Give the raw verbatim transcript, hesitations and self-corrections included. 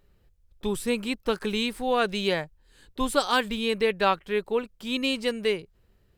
तुसें गी तकलीफ होआ दी ऐ, तुस हड्डियें दे डाक्टरै कोल की नेईं जंदे?